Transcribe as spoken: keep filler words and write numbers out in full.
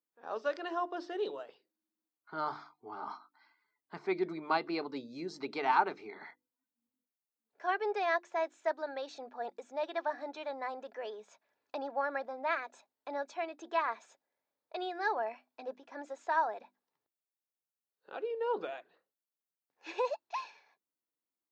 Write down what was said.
How's that gonna help us anyway? Oh, well, I figured we might be able to use it to get out of here. Carbon dioxide's sublimation point is negative one hundred nine degrees. Any warmer than that, and it'll turn it to gas. Any lower, and it becomes a solid. How do you know that?